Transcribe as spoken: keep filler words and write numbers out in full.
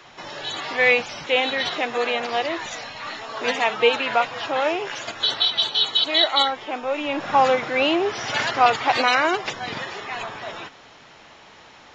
Very standard Cambodian lettuce. We have baby bok choy. Here are Cambodian collard greens called Kat Na.